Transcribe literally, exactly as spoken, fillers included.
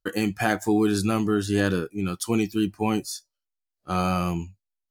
impactful with his numbers. He had a, you know, twenty-three points. Um,